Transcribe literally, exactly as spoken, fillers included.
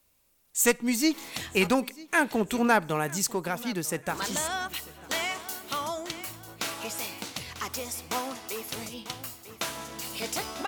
Cette musique est donc incontournable dans la discographie de cet artiste.